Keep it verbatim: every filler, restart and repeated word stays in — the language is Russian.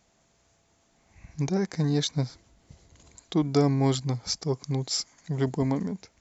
да конечно тут да можно столкнуться в любой момент